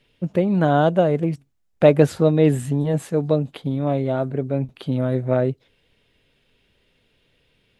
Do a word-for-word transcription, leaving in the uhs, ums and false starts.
Não tem nada, ele pega sua mesinha, seu banquinho, aí abre o banquinho, aí vai.